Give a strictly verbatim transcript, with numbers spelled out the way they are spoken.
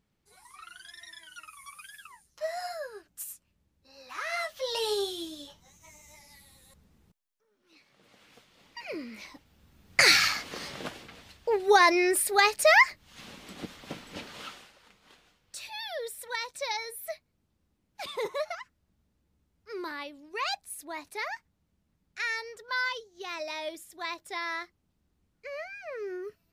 Boots! Lovely! Hmm. Ah. One sweater? Two sweaters? My red sweater and my yellow sweater. Mmm,